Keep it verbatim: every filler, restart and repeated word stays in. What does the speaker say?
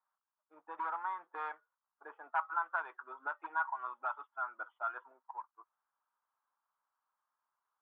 Interiormente presenta planta de cruz latina con los brazos transversales muy cortos.